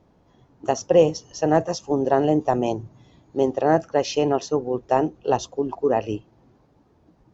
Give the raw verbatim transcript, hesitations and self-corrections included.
Després s'ha anat esfondrant lentament mentre ha anat creixent al seu voltant l'escull coral·lí.